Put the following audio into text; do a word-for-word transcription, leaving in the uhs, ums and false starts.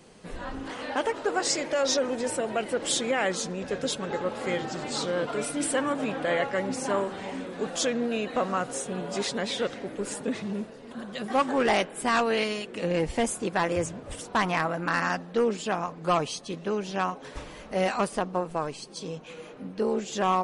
A tak to właśnie to, że ludzie są bardzo przyjaźni, to też mogę potwierdzić, że to jest niesamowite, jak oni są uczynni i pomocni gdzieś na środku pustyni. W ogóle cały festiwal jest wspaniały, ma dużo gości, dużo osobowości, dużo